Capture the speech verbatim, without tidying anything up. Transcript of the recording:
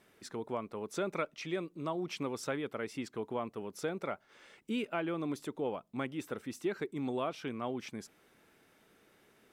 Российского квантового центра, член научного совета Российского квантового центра, и Алена Мостюкова, магистр физтеха и младший научный